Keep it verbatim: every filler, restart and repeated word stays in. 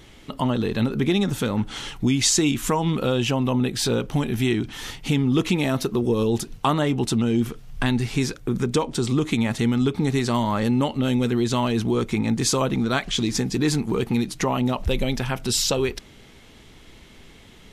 eyelid. And at the beginning of the film, we see from uh, Jean-Dominique's uh, point of view him looking out at the world, unable to move, and his the doctor's looking at him and looking at his eye and not knowing whether his eye is working and deciding that actually, since it isn't working and it's drying up, they're going to have to sew it